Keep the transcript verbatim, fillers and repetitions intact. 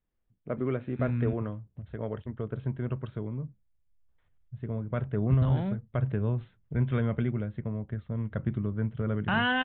La película así parte Mm, uno, no sé, como por ejemplo tres centímetros por segundo. Así como que parte uno, después no. parte dos dentro de la misma película, así como que son capítulos dentro de la película.